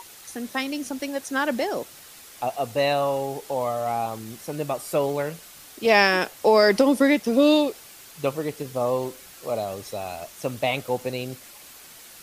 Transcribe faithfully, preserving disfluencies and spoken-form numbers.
and finding something that's not a bill. A, a bill or um, something about solar. Yeah, or don't forget to vote. Don't forget to vote. What else? Uh, some bank opening.